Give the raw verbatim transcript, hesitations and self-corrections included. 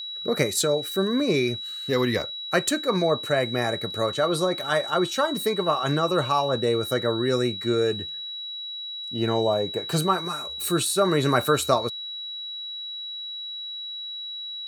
Okay, so for me... Yeah, what do you got? I took a more pragmatic approach. I was like, I, I was trying to think about another holiday with like a really good, you know, like, because my, my, for some reason, my first thought was